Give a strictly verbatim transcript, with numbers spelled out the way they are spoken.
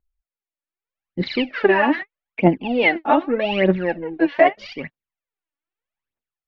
De sykfraach kin ien of mear wurden befetsje.